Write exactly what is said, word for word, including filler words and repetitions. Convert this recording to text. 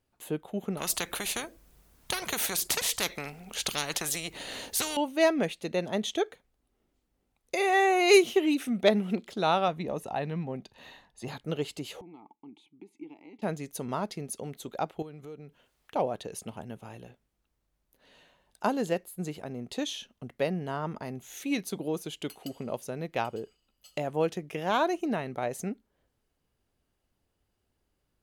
Apfelkuchen aus der Küche. »Danke fürs Tischdecken«, strahlte sie. »So, wer möchte denn ein Stück?« »Ich«, riefen Ben und Clara wie aus einem Mund. Sie hatten richtig Hunger, und bis ihre Eltern sie zum Martinsumzug abholen würden, dauerte es noch eine Weile. Alle setzten sich an den Tisch, und Ben nahm ein viel zu großes Stück Kuchen auf seine Gabel. Er wollte gerade hineinbeißen,